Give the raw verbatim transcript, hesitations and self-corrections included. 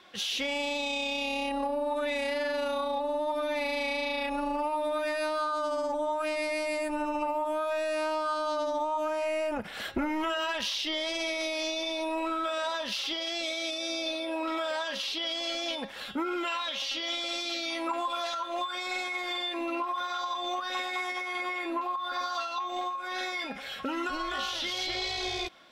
Shane will win, will win, will win. Machine, machine, machine, machine will win, will win, will win. Machine.